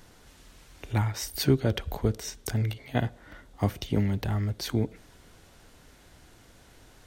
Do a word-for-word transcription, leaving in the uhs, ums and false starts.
Lars zögerte kurz, dann ging er auf die junge Dame zu.